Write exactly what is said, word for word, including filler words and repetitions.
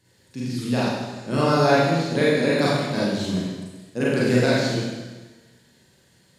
Τι τη δουλειά. Ενώ μαλάκες, ρε, ρε καπιταλισμό. Ρε παιδιά, εντάξει.